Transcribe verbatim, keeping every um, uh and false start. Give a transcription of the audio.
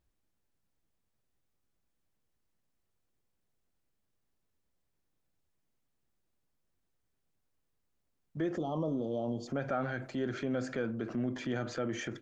بيئة العمل يعني سمعت عنها كتير، في ناس كانت بتموت فيها بسبب الشيفت